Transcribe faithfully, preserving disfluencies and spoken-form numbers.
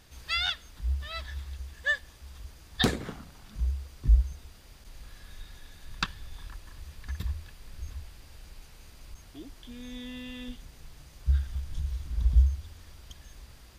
Vicky.